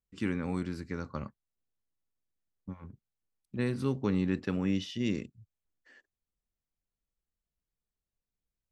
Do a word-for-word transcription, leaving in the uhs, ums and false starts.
できるね、オイル漬けだから。うん。冷蔵庫に入れてもいいし、